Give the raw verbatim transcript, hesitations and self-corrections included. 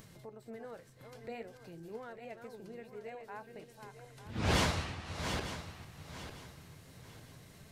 por los menores, pero que no había que subir el video a Facebook.